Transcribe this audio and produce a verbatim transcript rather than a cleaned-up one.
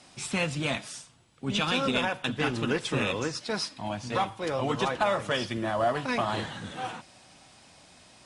He says yes, which you I don't did, have to and be that's literal. What it it's just oh, I see. roughly on oh, the We're just right paraphrasing lines. now, are we? Thank Fine. You.